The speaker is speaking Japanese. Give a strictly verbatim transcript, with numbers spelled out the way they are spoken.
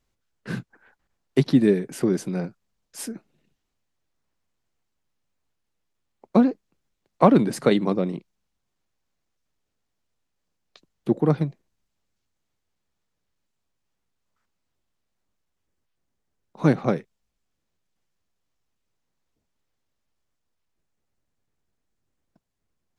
駅で、そうですね。す、あれ、あるんですか、いまだに。どこら辺？はいはい。